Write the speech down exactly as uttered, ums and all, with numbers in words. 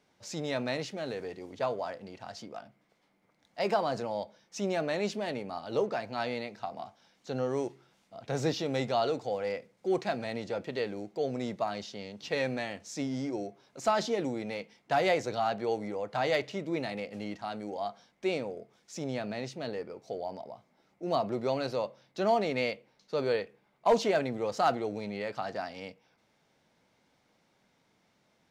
senior management level တွေကိုရောက်သွားတဲ့အနေအထားရှိပါတယ်အဲ့ခါမှာကျွန်တော် senior management တွေမှာအလုပ်ကိုင်ငှားရင်းတဲ့အခါမှာကျွန်တော်တို့ decision maker လို့ခေါ်တဲ့ကိုထက် manager ဖြစ်တဲ့လူ company ပိုင်ရှင် chairman C E O အစရှိတဲ့လူတွေနဲ့ဓာတ်ရိုက်စကားပြောပြီးတော့ဓာတ်ရိုက်ထိတွေ့နိုင်တဲ့အနေအထားမျိုးอ่ะတင့်ကို senior management level ခေါ်သွားမှာပါဥပမာဘယ်လိုပြောမလဲဆိုတော့ကျွန်တော်အနေနဲ့ဆိုတော့ပြောတယ်အောက်ခြေကနေပြီးတော့စပြီးတော့ဝင်နေတဲ့အခါကျရင်